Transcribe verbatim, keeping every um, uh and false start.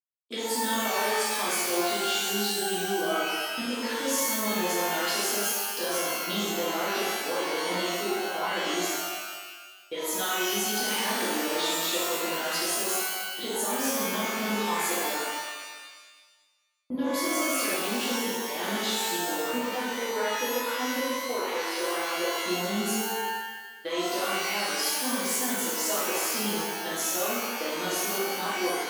It's not always possible to choose who you love, and because someone is a narcissist doesn't mean they are devoid of any good qualities. It's not easy to have a relationship with a narcissist, but it's also not impossible. Narcissists are usually damaged people who have erected a kind of fortress around their feelings. They don't have a strong sense of self-esteem, and so they must look outward.